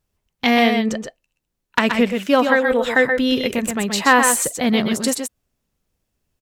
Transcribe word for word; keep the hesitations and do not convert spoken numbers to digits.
And I could, I could feel her little heartbeat against my chest, and it was just